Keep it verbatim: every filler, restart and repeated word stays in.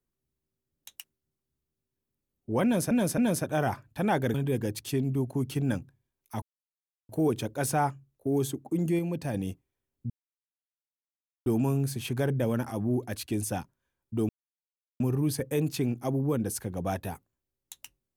Wannan sannan sadara tana gargaɗi daga cikin dokokin nan a kowace ƙasa ko wasu ƙungiyoyin mutane domin su shigar da wani abu a cikinsa domin rusa 'yancin abubuwan da suka gabata.